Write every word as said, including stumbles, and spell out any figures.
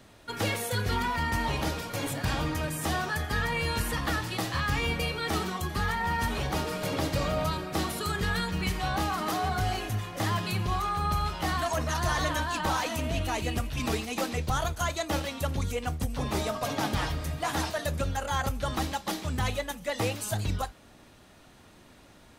Ng Pinoy, ngayon ay parang kaya na rin lamuyin ang pumunoy ang pagtanga. Lahat talagang nararamdaman na patunayan ang galing sa iba't